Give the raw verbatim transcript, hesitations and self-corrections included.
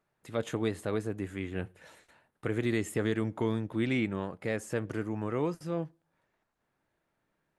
Ti faccio questa, questa è difficile. Preferiresti avere un coinquilino che è sempre rumoroso